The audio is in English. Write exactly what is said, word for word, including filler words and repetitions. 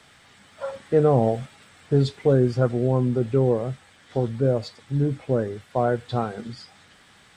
In all, his plays have won the Dora for Best New Play five times.